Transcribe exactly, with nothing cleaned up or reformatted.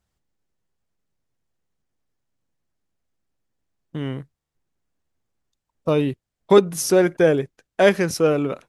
امم طيب، خد السؤال التالت، اخر سؤال بقى.